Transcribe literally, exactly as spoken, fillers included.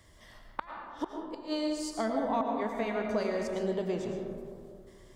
Who is or who are your favorite players in the division?